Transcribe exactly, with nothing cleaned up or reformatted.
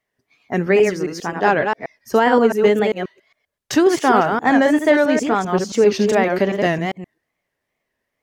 and raise really strong daughter. So I've always been like too strong, unnecessarily strong for situations where I could have been